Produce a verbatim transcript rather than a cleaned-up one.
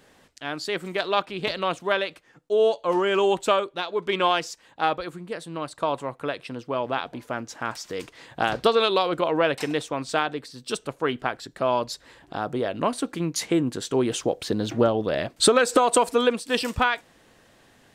And see if we can get lucky, hit a nice relic or a real auto. That would be nice. Uh, but if we can get some nice cards for our collection as well, that would be fantastic. Uh, doesn't look like we've got a relic in this one, sadly, because it's just the three packs of cards. Uh, but yeah, nice looking tin to store your swaps in as well there. So let's start off the limited edition pack.